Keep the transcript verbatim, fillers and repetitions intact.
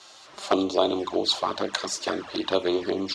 von seinem Großvater Christian Peter Wilhelm